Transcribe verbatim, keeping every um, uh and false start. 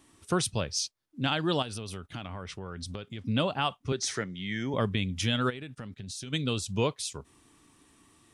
First place. Now, I realize those are kind of harsh words, but if no outputs from you are being generated from consuming those books or